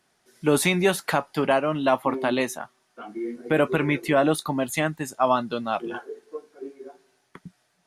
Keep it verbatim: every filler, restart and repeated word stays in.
Los indios capturaron la fortaleza, pero permitió a los comerciantes abandonarla.